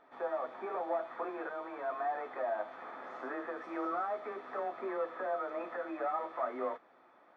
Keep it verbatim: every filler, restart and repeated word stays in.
Kilowatt three Romeo America. This is United Tokyo seven Italy Alpha. Your